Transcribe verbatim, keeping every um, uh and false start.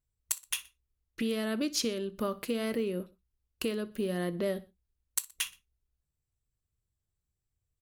Pyerabicel poke aryo kelo pyeradek.